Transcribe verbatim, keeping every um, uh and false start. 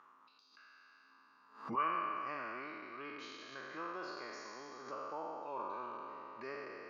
When Henry reached Matilda's castle, the Pope ordered that